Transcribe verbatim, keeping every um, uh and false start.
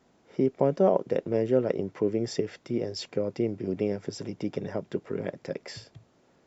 he pointed out that measures like improving safety and security in buildings and facilities can help to prevent attacks